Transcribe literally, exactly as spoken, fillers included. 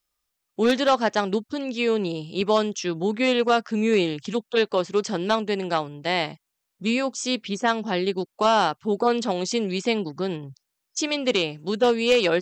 올 들어 가장 높은 기온이 이번 주 목요일과 금요일 기록될 것으로 전망되는 가운데 뉴욕시 비상관리국과 보건정신위생국은 시민들이 무더위에